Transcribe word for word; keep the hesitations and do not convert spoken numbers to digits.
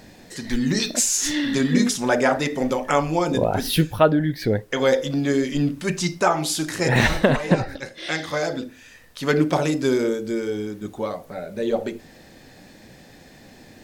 de luxe, de luxe, vont la garder pendant un mois. Wow, petit... Supra de luxe, ouais. Ouais, une, une petite arme secrète incroyable, incroyable, qui va nous parler de, de, de quoi enfin, d'ailleurs,